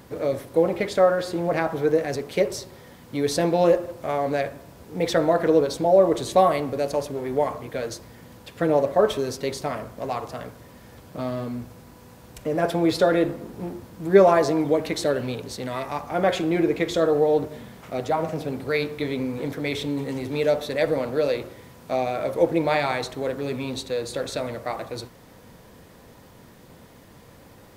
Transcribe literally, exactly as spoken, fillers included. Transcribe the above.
of going to Kickstarter, seeing what happens with it as it kits. You assemble it. Um, that makes our market a little bit smaller, which is fine, but that's also what we want, because to print all the parts for this takes time, a lot of time. Um, and that's when we started realizing what Kickstarter means. You know, I, I'm actually new to the Kickstarter world. Uh, Jonathan's been great giving information in these meetups, and everyone really, uh, of opening my eyes to what it really means to start selling a product. As a